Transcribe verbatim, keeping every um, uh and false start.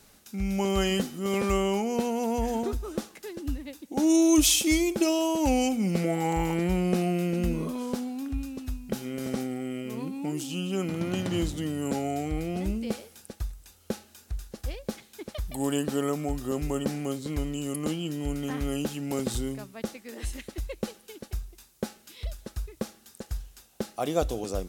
My girl, oh, she don't want. Oh, she don't need this to you. Go to the Mogambari Mazan, you know, you know, you must. ありがとうございます。